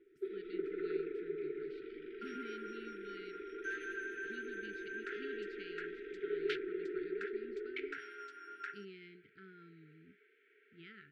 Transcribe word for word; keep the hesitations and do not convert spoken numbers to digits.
slip into a true depression. And then he would, he would be, he, he would be changed by, probably forever changed by it. And, um, yeah.